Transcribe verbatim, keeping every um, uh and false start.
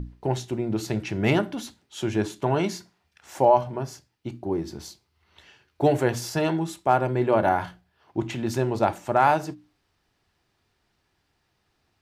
construindo sentimentos, sugestões, formas e coisas. Conversemos para melhorar. Utilizemos a frase